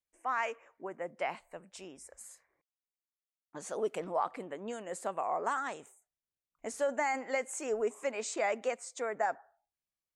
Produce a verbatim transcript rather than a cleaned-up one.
with the death of Jesus, so we can walk in the newness of our life. And so then, let's see, we finish here. I get stirred up.